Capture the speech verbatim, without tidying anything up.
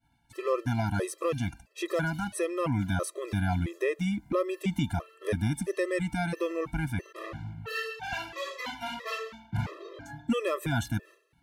de la Rise Project și care a dat semnalul de ascundere a lui Teti la Mititica. Vedeți câte merite are domnul prefect. Nu ne-am fi așteptat